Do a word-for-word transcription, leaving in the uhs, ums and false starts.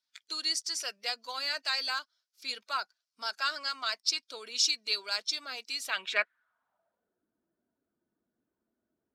Tourist सद्या गोंयांत आयला फिरपाक म्हाका हांगा मातशी थोडीशी देवळाची म्हायती सांगशात?